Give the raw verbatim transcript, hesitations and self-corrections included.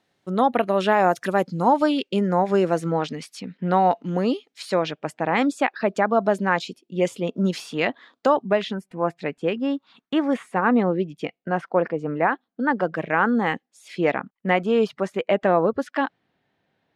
но продолжаю открывать новые и новые возможности. Но мы все же постараемся хотя бы обозначить, если не все, то большинство стратегий, и вы сами увидите, насколько Земля многогранная сфера. Надеюсь, после этого выпуска